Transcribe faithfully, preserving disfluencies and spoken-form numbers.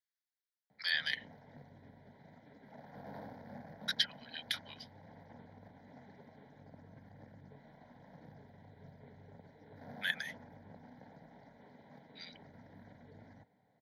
네네. 그쵸. 유튜브. 네네. 음.